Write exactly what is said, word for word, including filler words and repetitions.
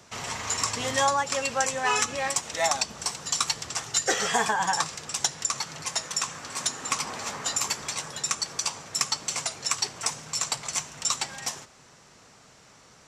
Do you know like everybody around here? Yeah.